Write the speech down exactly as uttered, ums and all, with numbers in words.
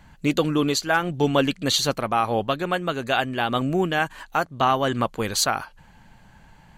Nitong Lunes lang, bumalik na siya sa trabaho bagaman magagaan lamang muna at bawal mapuwersa.